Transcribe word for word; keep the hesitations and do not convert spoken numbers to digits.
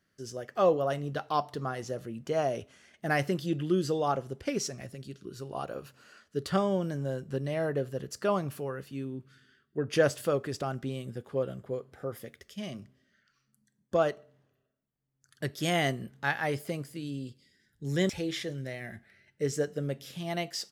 is like, oh, well, I need to optimize every day. And I think you'd lose a lot of the pacing. I think you'd lose a lot of the tone and the the narrative that it's going for if you were just focused on being the quote unquote perfect king. But again, I, I think the limitation there is that the mechanics